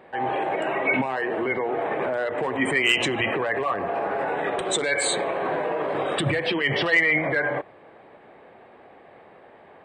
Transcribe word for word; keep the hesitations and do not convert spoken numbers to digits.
my little uh, pointy thingy to the correct line. So that's to get you in training that